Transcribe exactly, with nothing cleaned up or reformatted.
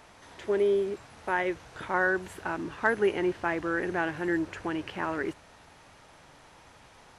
twenty-five carbs, um, hardly any fiber, and about one hundred twenty calories.